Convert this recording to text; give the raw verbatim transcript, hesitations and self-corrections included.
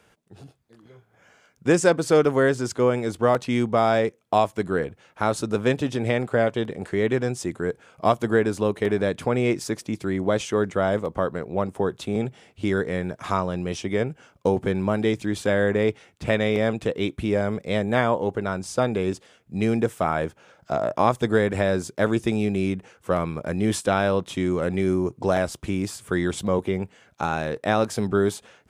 This episode of Where Is This Going is brought to you by Off the Grid, house of the vintage and handcrafted and created in secret. Off the Grid is located at twenty-eight sixty-three West Shore Drive, apartment one fourteen, here in Holland, Michigan. Open Monday through Saturday, ten a.m. to eight p.m., and now open on Sundays, noon to five. Uh, Off the Grid has everything you need, from a new style to a new glass piece for your smoking. Uh, Alex and Bruce,